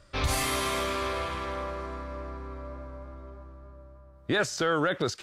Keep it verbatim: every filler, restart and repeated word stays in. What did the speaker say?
Yes, sir, reckless